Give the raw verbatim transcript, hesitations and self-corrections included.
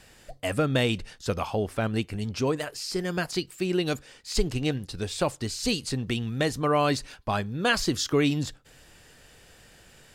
ever made, so the whole family can enjoy that cinematic feeling of sinking into the softest seats and being mesmerised by massive screens